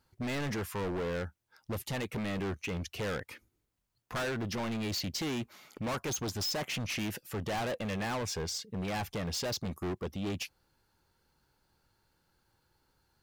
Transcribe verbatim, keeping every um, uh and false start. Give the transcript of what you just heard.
Manager for Aware, Lieutenant Commander James Carrick. Prior to joining A C T, Marcus was the Section Chief for Data and Analysis in the Afghan Assessment Group at the H